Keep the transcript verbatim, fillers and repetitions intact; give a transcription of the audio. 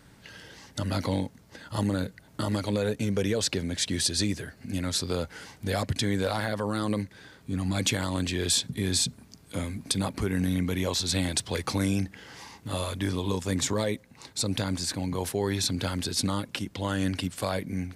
I'm not going to, I'm going to, I'm not going to let anybody else give them excuses either. You know, so the, the opportunity that I have around them, you know, my challenge is, is um, to not put it in anybody else's hands. Play clean, uh, do the little things right. Sometimes it's going to go for you. Sometimes it's not. Keep playing, keep fighting,